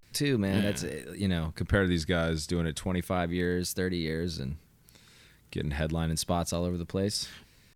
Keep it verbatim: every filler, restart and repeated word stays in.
too, man. Yeah. That's, you know, compared to these guys doing it twenty-five years, thirty years, and getting headlining spots all over the place.